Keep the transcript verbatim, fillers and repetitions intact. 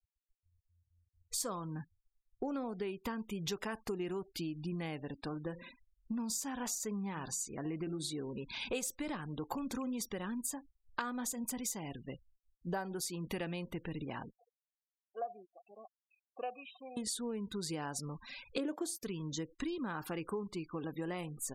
Son, uno dei tanti giocattoli rotti di Nevertold, non sa rassegnarsi alle delusioni e, sperando contro ogni speranza, ama senza riserve, dandosi interamente per gli altri. La vita però tradisce il suo entusiasmo e lo costringe prima a fare i conti con la violenza,